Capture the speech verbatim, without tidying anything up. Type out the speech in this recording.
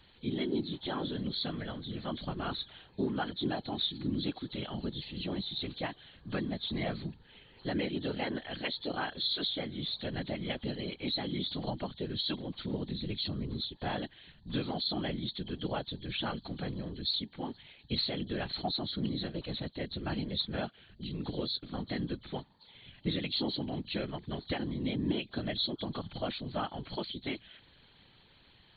Il est midi quinze, nous sommes lundi vingt-trois mars, ou mardi matin si vous nous écoutez en rediffusion, et si c'est le cas, bonne matinée à vous. La mairie de Rennes restera socialiste. Nathalie Appéré et sa liste ont remporté le second tour des élections municipales, devançant la liste de droite de Charles Compagnon de six points et celle de la France Insoumise avec à sa tête Marie Mesmer d'une grosse vingtaine de points. Les élections sont donc maintenant terminées, mais comme elles sont encore proches, on va en profiter